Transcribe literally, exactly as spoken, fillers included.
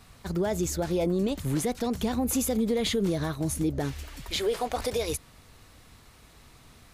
Ardoises et soirées animées vous attendent quarante-six avenue de la Chaumière à Ronces-les-Bains. Jouer comporte des risques.